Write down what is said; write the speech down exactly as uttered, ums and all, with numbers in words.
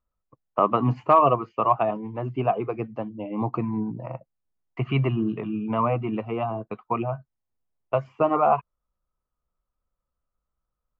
طب مستغرب الصراحة، يعني الناس دي لعيبة جدا، يعني ممكن تفيد ال- النوادي اللي هي هتدخلها. بس أنا بقى